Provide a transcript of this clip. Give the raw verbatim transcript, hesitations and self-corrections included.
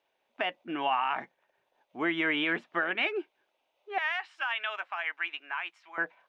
Bête noire. Were your ears burning? Yes, I know the fire-breathing knights were